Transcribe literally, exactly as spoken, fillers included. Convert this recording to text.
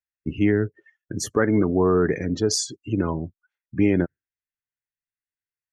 here and spreading the word and just, you know, being a